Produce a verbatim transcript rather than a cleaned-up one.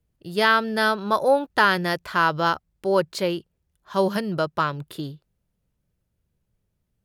ꯌꯥꯝꯅ ꯃꯑꯣꯡ ꯇꯥꯅ ꯊꯥꯕ ꯄꯣꯠ ꯆꯩ ꯍꯧꯍꯟꯕ ꯄꯥꯝꯈꯤ꯫